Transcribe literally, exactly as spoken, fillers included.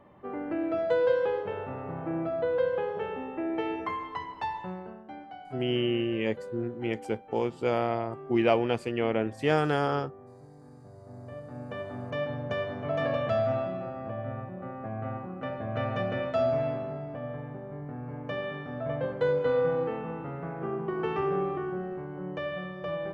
Mi ex, mi ex esposa cuidaba a una señora anciana.